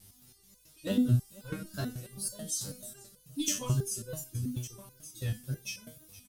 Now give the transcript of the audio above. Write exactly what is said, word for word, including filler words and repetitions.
Then prioritize those assets. Which one is the best? Which one is temperature?